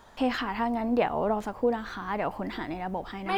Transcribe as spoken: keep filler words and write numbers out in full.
โอเคค่ะถ้างั้นเดี๋ยวรอสักครู่นะคะเดี๋ยวค้นหาในระบบให้นะคะ